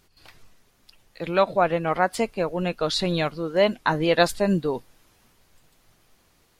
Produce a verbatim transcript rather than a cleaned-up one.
Erlojuaren orratzek eguneko zein ordu den adierazten du.